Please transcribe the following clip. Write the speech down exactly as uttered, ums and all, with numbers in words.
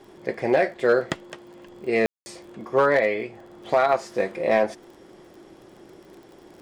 The connector is gray plastic and